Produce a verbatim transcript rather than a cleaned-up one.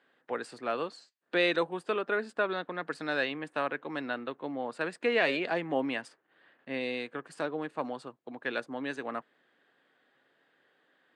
por esos lados. Pero justo la otra vez estaba hablando con una persona de ahí, me estaba recomendando como, ¿sabes qué hay ahí? Hay momias. Eh, creo que es algo muy famoso, como que las momias de Guanajuato.